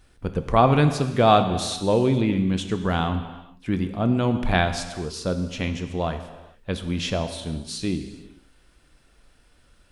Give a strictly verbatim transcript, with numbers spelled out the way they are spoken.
But the providence of God was slowly leading Mister Brown through the unknown past to a sudden change of life, as we shall soon see.